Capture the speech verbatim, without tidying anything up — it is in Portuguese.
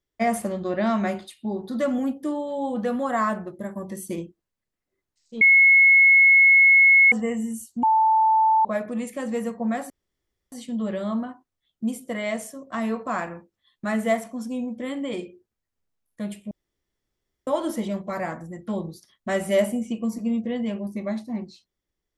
essa no dorama é que, tipo, tudo é muito demorado pra acontecer. Sim. Às vezes, aí por isso que às vezes eu começo a assistir um dorama, me estresso, aí eu paro. Mas essa eu consegui me prender. Então, tipo, todos sejam parados, né? Todos. Mas essa em si conseguiu me prender, eu gostei bastante.